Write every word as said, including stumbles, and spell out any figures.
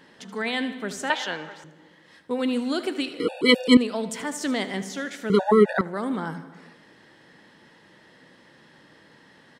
grand procession. But when you look at the in the Old Testament and search for the word aroma,